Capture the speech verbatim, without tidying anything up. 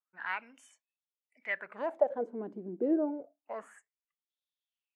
Abends, der Begriff der transformativen Bildung aus